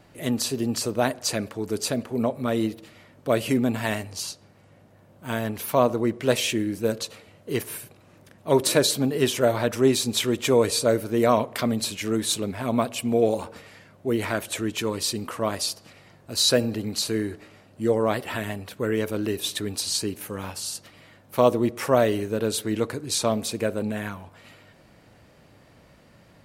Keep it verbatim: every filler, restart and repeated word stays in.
entered into that temple, the temple not made by human hands. And Father, we bless you that if Old Testament Israel had reason to rejoice over the ark coming to Jerusalem, how much more we have to rejoice in Christ ascending to your right hand where he ever lives to intercede for us. Father, we pray that as we look at this psalm together now,